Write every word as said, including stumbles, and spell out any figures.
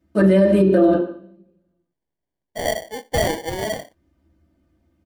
Poder ali pelo